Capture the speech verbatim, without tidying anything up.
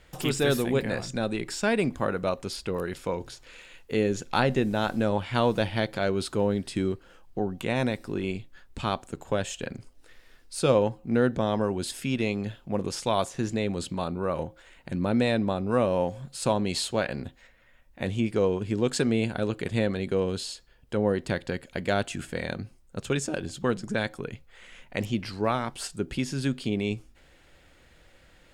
was there the witness. Going. Now, the exciting part about the story, folks, is I did not know how the heck I was going to organically pop the question. So, Nerd Bomber was feeding one of the sloths. His name was Monroe. And my man Monroe saw me sweating. And he go, he looks at me, I look at him, and he goes, "Don't worry, Tech-Tech, I got you, fam." That's what he said, his words exactly. And he drops the piece of zucchini